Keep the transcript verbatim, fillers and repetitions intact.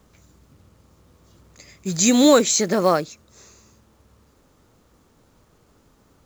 иди мойся давай